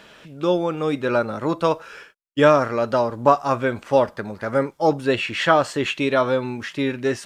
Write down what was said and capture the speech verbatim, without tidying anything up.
două noi de la Naruto, iar la Daorba avem foarte multe, avem optzeci și șase știri, avem știri de